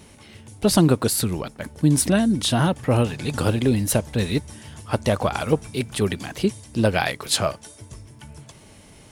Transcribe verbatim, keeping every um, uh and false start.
प्रसङ्गको सुरुवातमा क्विन्सल्यान्ड, जहाँ प्रहरीले घरेलु हिंसा प्रेरित हत्याको आरोप एक जोडीमाथि लगाएको छ।